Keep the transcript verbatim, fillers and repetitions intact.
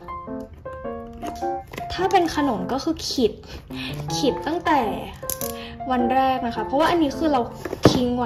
ถ้าเป็นขนมก็คือขีดขีดตั้งแต่วันแรกนะคะเพราะว่าอันนี้คือเราทิ้งไว้